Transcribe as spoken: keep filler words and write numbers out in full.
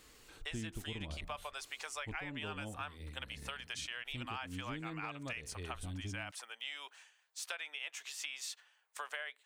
Is it for you to keep up on this? Because, like, I gotta be honest, I'm going to be thirty this year, and even I feel like I'm out of date sometimes with these apps. And then you studying the intricacies for a very